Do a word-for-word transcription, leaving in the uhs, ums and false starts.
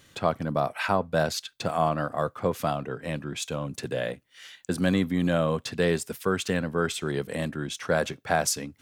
talking about how best to honor our co-founder, Andrew Stone, today. As many of you know, today is the first anniversary of Andrew's tragic passing,